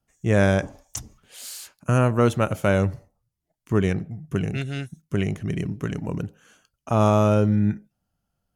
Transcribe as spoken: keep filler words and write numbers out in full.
Yeah. Uh, Rose Matafeo. Brilliant, brilliant, mm-hmm. brilliant comedian, brilliant woman. Um,